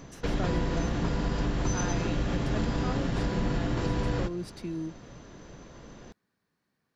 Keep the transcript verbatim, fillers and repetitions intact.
I attended college and I was exposed to